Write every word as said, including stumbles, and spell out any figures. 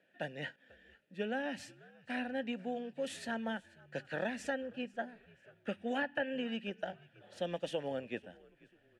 ya. Jelas, karena dibungkus sama kekerasan kita, kekuatan diri kita, sama kesombongan kita.